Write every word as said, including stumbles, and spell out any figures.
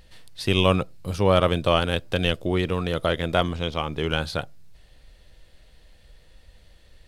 silloin suojaravintoaineiden ja kuidun ja kaiken tämmöisen saanti yleensä